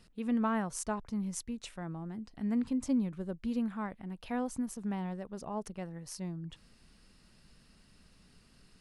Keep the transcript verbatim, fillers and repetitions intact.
Even Miles stopped in his speech for a moment, and then continued with a beating heart and a carelessness of manner that was altogether assumed.